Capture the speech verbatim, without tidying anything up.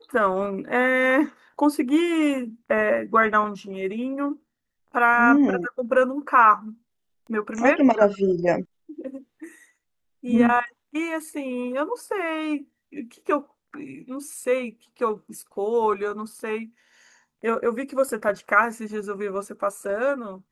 Então, é, consegui, é, guardar um dinheirinho para Hum, estar comprando um carro, meu ai primeiro que carro. maravilha. E Hum, aí, assim, eu não sei o que que eu, não sei o que que eu escolho, eu não sei. Eu, eu vi que você tá de carro, esses dias eu vi você passando.